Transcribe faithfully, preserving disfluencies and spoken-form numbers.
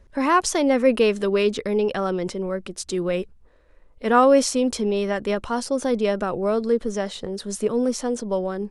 Perhaps I never gave the wage-earning element in work its due weight. It always seemed to me that the apostles' idea about worldly possessions was the only sensible one.